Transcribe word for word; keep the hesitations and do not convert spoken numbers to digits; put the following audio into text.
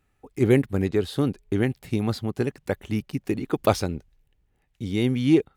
event manager سُند event themes متعلق تخلیقی طریقہٕ پسند، ییٚمۍ یہ